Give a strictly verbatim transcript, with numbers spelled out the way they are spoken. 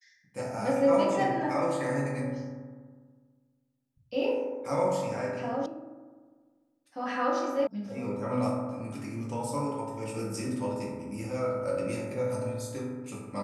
ده بس الفكرة حواوشي ان حواوشي عادي جدا. ايه حواوشي عادي. حواوشي. هو حواوشي ازاي ايوه بتعمله؟ بيتعمل على- ممكن تجيبي طاسه وتحطي فيها شويه زيت وتقعدي تقلبيها تقلبيها كده لحد ما تستوي. شوف